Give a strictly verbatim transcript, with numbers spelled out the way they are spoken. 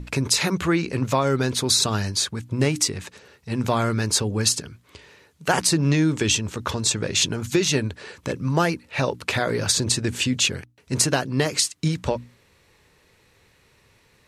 contemporary environmental science with native environmental wisdom. That's a new vision for conservation, a vision that might help carry us into the future, into that next epoch